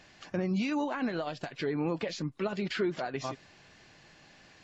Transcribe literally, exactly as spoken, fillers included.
And then you will analyse that dream and we'll get some bloody truth out of this. I